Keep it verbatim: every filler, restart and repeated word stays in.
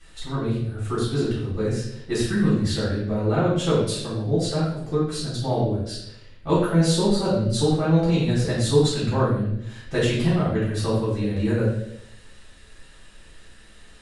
Stormy, her first visit to the place, is frequently started by loud shouts from the whole staff of clerks and small boys, outcries so sudden, so simultaneous, and so stentorian, that she cannot rid herself of the idea that